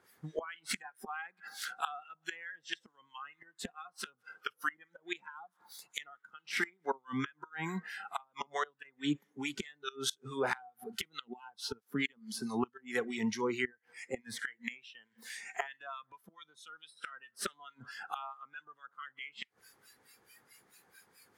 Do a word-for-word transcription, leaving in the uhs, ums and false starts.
why you see that flag uh, up there is just a reminder to us of the freedom that we have in our country. We're remembering uh, Memorial Day week weekend those who have given their lives to the freedoms and the liberty that we enjoy here in this great nation. And uh, before the service started, someone, uh, a member of our congregation,